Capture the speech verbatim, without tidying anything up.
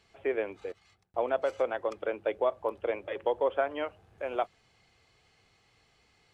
accidente a una persona con treinta y, cuatro, con treinta y pocos años en la